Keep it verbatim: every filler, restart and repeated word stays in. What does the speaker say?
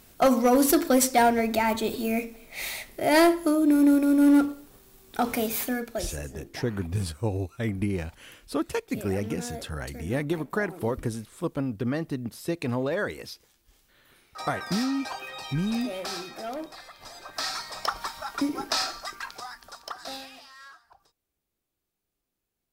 of rows to place down our gadget here. Uh, oh, no, no, no, no, no. Okay, third place. Said that triggered this whole idea. So technically, okay, I guess it's her idea. I give her credit for it because it's flipping demented, sick, and hilarious. All right, me, me. There we go.